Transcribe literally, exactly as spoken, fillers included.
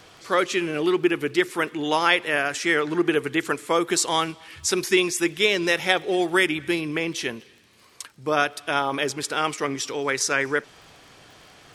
approach it in a little bit of a different light, uh, share a little bit of a different focus on some things, again, that have already been mentioned. But um, as Mister Armstrong used to always say, rep-